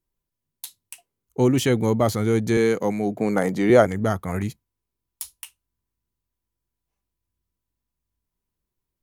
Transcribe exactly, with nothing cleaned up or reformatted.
Olúṣẹ́gun Ọbásanjọ́ jẹ́ ọmọ ogun Nàìjíríà nígbà kan rí.